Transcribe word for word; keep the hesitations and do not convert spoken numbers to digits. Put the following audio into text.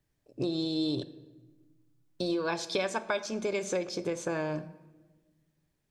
E, e eu acho que essa parte interessante dessa,